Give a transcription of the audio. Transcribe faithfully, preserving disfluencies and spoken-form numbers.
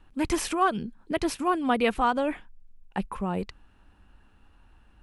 "Let us run! Let us run, my dear father!" I cried.